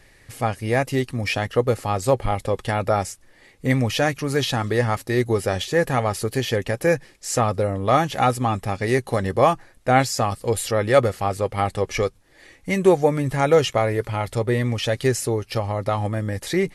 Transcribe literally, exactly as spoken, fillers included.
موفقیت یک موشک را به فضا پرتاب کرده است. این موشک روز شنبه هفته گذشته توسط شرکت سادرن لانچ از منطقه کونیبا در ساوت استرالیا به فضا پرتاب شد. این دومین تلاش برای پرتاب این موشک صد و چهارده متری